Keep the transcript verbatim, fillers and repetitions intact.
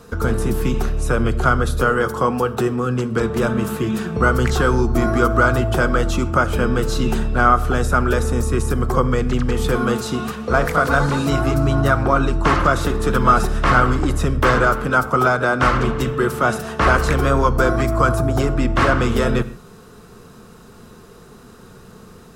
Quantify, semi camera story, a common demon baby, I'm a fee. Ramen chair will be your branded Chamachi, Pashamachi. Now I've learned some lessons, say semi comedy, Meshamachi. Life and I'm living me, I'm molly cook, shake to the mass. Now we eating better, pina colada, now we deep breakfast. That's a man, what baby, continue, baby, I'm a yanny.